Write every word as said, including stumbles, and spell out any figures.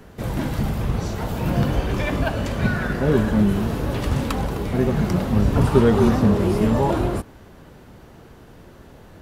はい、ありがとうございます。